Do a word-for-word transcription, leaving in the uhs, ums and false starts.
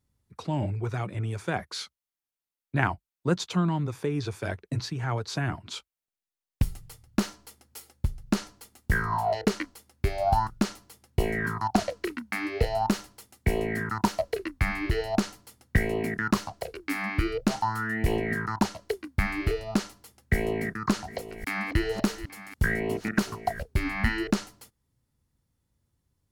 clone without any effects. Now, let's turn on the phase effect and see how it sounds.